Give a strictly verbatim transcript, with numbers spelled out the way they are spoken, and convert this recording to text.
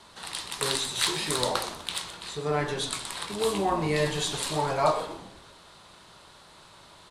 is the sushi roll. So then I just put one more on the end just to form it up.